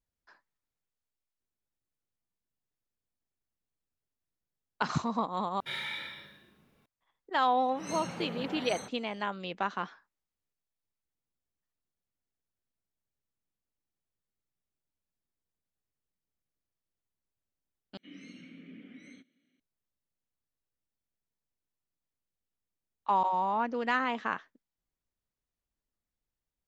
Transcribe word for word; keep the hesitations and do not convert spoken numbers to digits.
อ๋อแล้วพวกซีรีส์พีเรียดที่แนะนำมีปะคะอ๋อดูได้ค่ะ